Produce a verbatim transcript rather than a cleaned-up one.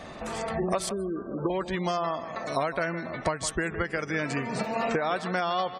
अस दो टीमां हर time participate पे करते हैं जी। तो अज मैं आप